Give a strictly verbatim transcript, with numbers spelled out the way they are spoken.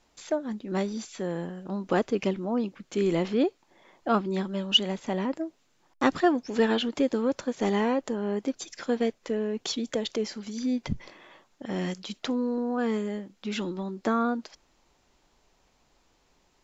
Ça, du maïs euh, en boîte également, égoutter et laver. Et en venir mélanger la salade. Après, vous pouvez rajouter dans votre salade euh, des petites crevettes euh, cuites achetées sous vide, euh, du thon, euh, du jambon d'Inde.